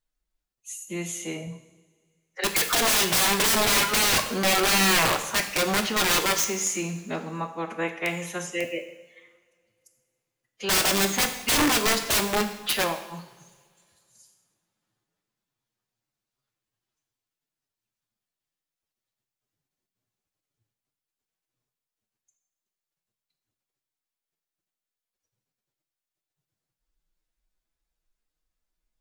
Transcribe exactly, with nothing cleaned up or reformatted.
Sí, sí. Creo que con el nombre no lo, no lo saqué mucho, luego sí, sí, luego me acordé que es esa serie. Claro, a mí esa actriz me gusta mucho.